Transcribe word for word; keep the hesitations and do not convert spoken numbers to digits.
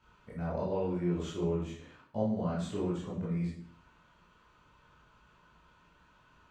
Now, a lot of the other storage, online storage companies